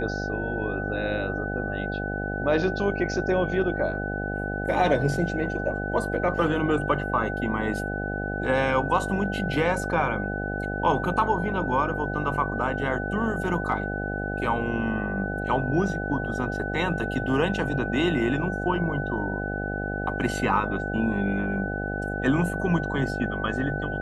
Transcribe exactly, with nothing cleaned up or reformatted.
pessoas, é, exatamente. Mas e tu, o que, que você tem ouvido, cara? Cara, recentemente eu até posso pegar pra ver no meu Spotify aqui, mas é, eu gosto muito de jazz, cara. Ó, o que eu tava ouvindo agora, voltando da faculdade, é Arthur Verocai, que é um, é um músico dos anos setenta, que durante a vida dele, ele não foi muito apreciado, assim, ele, ele não ficou muito conhecido, mas ele tem um